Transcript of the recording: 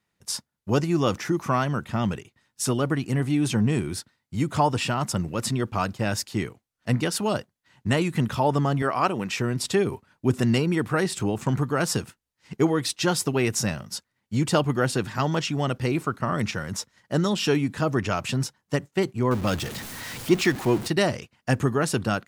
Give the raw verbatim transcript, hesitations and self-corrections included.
Whether you love true crime or comedy, celebrity interviews or news, you call the shots on what's in your podcast queue. And guess what? Now you can call them on your auto insurance too with the Name Your Price tool from Progressive. It works just the way it sounds. You tell Progressive how much you want to pay for car insurance, and they'll show you coverage options that fit your budget. Get your quote today at progressive dot